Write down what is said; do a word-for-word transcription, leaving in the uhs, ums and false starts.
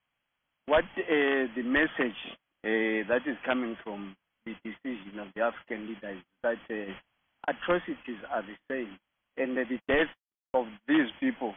what uh, the message uh, that is coming from the decision of the African leaders is that uh, atrocities are the same, and uh, the death of these people